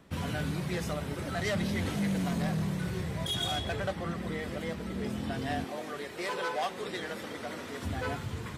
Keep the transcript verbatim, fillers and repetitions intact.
அதனால் யூபிஎஸ் அவர்களுக்கு நிறைய விஷயங்கள் கேட்டிருந்தாங்க. கட்டட பொருளுக்குரிய விலையை பற்றி பேசியிருந்தாங்க. அவங்களுடைய தேர்தல் வாக்குறுதிகளை என்ன சொல்லியிருக்காங்கன்னு பேசினாங்க.